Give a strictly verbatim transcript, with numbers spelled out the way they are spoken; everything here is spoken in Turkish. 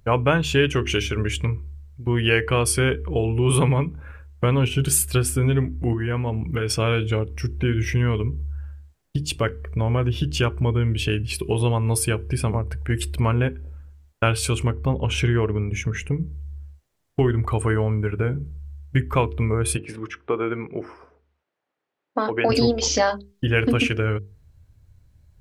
Ya ben şeye çok şaşırmıştım. Bu Y K S olduğu zaman ben aşırı streslenirim, uyuyamam vesaire cart curt diye düşünüyordum. Hiç bak, normalde hiç yapmadığım bir şeydi. İşte o zaman nasıl yaptıysam artık büyük ihtimalle ders çalışmaktan aşırı yorgun düşmüştüm. Koydum kafayı on birde. Bir kalktım böyle sekiz buçukta, dedim uf. Ha, O o beni iyiymiş çok ya. ileri taşıdı, evet.